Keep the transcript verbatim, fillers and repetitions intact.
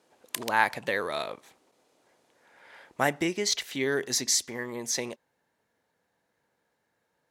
lack thereof. My biggest fear is experiencing